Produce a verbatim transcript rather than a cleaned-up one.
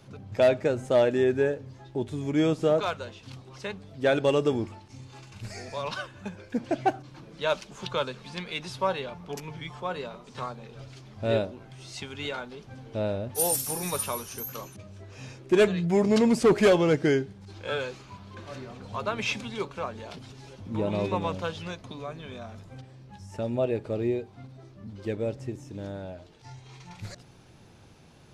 Kanka saniyede otuz vuruyorsan kardeş sen gel bana da vur. Ya Ufuk kardeş bizim Edis var ya, burnu büyük var ya bir tane ya. He. Sivri yani. He. O burunla çalışıyor kral. Direkt, Direkt burnunu mu sokuyor amına koyayım? Evet. Adam işi biliyor kral ya. Burnunun avantajını kullanıyor yani. Sen var ya karıyı gebertirsin ha.